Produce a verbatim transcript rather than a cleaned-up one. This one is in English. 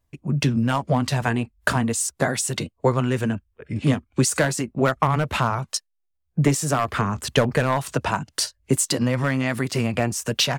we do not want to have any kind of scarcity. We're going to live in a, you know, we scarcity. We're on a path. This is our path. Don't get off the path. It's delivering everything against the checklist